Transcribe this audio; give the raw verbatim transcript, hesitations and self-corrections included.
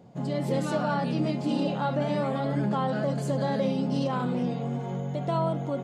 जैसे वादी में थी, अब है और अनंत काल तक सदा रहेंगी। आमीन। पिता और पुत्र